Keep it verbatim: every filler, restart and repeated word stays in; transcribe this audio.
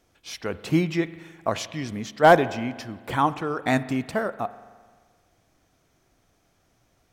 Strategic, or excuse me, strategy to counter anti-terror. Uh,